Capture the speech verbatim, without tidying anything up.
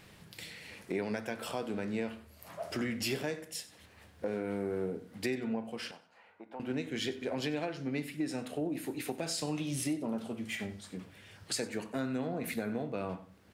Et on attaquera de manière plus directe euh, dès le mois prochain. Étant donné que, j'ai, en général, je me méfie des intros, il faut, il faut pas s'enliser dans l'introduction, parce que ça dure un an et finalement, bah,